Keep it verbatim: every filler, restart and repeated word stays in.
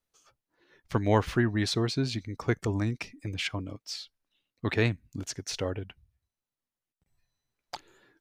For more free resources, you can click the link in the show notes. Okay, let's get started.